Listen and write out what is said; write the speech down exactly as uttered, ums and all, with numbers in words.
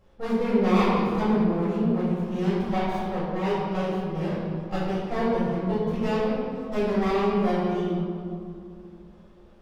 Was there not a summer morning when his hand touched her white lace neck as they felt as they looked together, and the lines of the